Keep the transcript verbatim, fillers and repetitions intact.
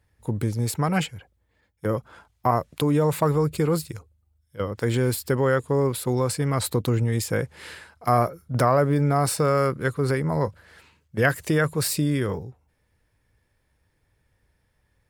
jako business manažer, jo, a to udělal fakt velký rozdíl, jo, takže s tebou jako souhlasím a stotožňuji se a dále by nás jako zajímalo, jak ty jako C E O